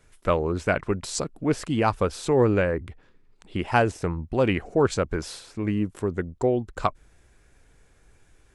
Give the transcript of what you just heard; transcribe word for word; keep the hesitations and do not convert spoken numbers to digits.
fellows that would suck whiskey off a sore leg. He has some bloody horse up his sleeve for the gold cup.